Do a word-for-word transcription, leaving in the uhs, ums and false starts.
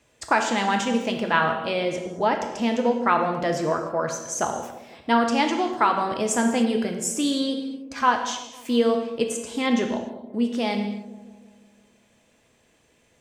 Question I want you to think about is, what tangible problem does your course solve? Now, a tangible problem is something you can see, touch, feel. It's tangible. We can